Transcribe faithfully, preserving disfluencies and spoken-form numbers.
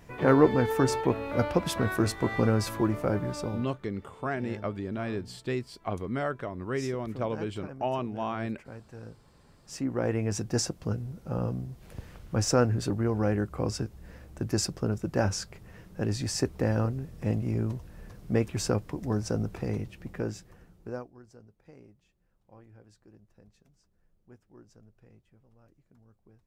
I wrote my first book, I published my first book when I was forty-five years old. Nook and cranny and of the United States of America, on the radio, so on television, online. I tried to see writing as a discipline. Um, my son, who's a real writer, calls it the discipline of the desk. That is, you sit down and you make yourself put words on the page, because without words on the page, all you have is good intentions. With words on the page, you have a lot you can work with.